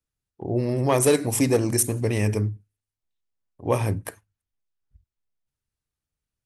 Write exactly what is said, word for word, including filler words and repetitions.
ومع ذلك مفيدة لجسم البني آدم. وهج.